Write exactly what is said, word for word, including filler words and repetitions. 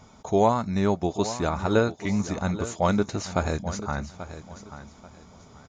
Corps Neo Borussia Halle gingen sie ein befreundetes Verhältnis ein.